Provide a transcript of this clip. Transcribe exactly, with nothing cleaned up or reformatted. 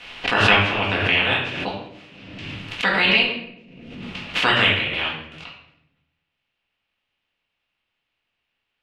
Perception with advantage? For grinding? For grinding, yeah.